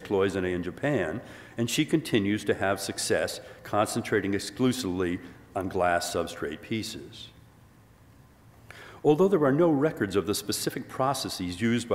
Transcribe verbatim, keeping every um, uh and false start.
Cloisonne in Japan, and she continues to have success concentrating exclusively on glass substrate pieces. Although there are no records of the specific processes used by